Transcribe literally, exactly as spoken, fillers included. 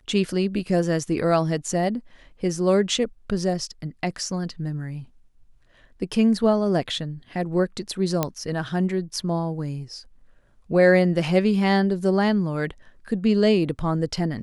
chiefly because, as the Earl had said, his lordship possessed an excellent memory. The Kingswell election had worked its results in a hundred small ways, wherein the heavy hand of the landlord could be laid upon the tenant